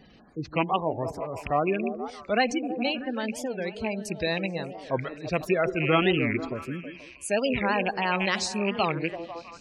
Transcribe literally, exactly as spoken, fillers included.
Ich komme auch aus Australien. But I didn't meet them until they came to Birmingham. Ich habe sie erst in Birmingham getroffen. So we have our national bond.